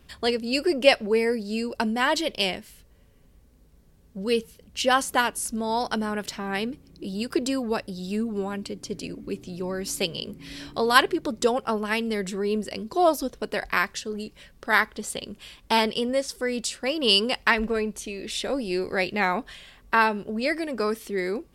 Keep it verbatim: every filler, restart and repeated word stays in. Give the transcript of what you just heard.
Like, if you could get where you, imagine if with just that small amount of time, you could do what you wanted to do with your singing. A lot of people don't align their dreams and goals with what they're actually practicing. And in this free training I'm going to show you right now, um, we are going to go through